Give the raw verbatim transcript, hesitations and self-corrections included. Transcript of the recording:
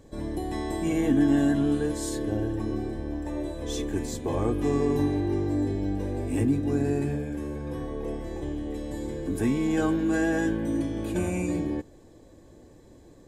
In an endless sky, she could sparkle anywhere. The young man